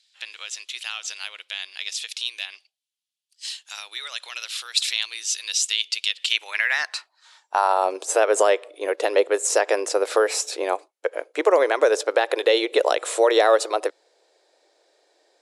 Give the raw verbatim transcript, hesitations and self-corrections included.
was in two thousand. I would have been, I guess, fifteen then. Uh, we were like one of the first families in the state to get cable internet. Um, so that was like, you know, ten megabits a second. So the first, you know, people don't remember this, but back in the day, you'd get like forty hours a month of